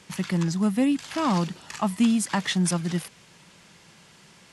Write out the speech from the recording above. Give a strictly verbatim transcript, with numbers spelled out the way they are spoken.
Africans were very proud of these actions of the defense.